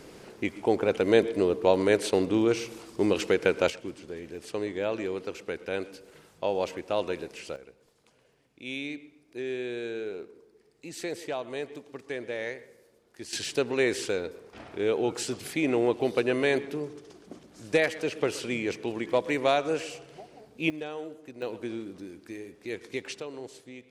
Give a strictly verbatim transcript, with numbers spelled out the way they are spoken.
e que concretamente, no, atualmente, são duas, uma respeitante às escudos da Ilha de São Miguel e a outra respeitante ao Hospital da Ilha Terceira. E, eh, essencialmente, o que pretende é que se estabeleça eh, ou que se defina um acompanhamento destas parcerias público-privadas e não que, não, que, que, que a questão não se fique